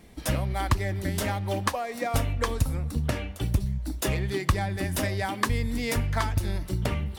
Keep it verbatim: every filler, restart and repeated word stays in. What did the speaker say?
Young again, me a go buy a dozen. Tell the girl they say I'm me name Cotton.